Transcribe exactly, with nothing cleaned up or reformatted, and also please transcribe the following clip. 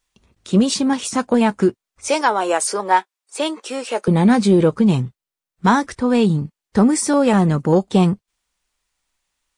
君島久子役、瀬川康夫が、せんきゅうひゃくななじゅうろくねん。マーク・トウェイン、トム・ソーヤーの冒険。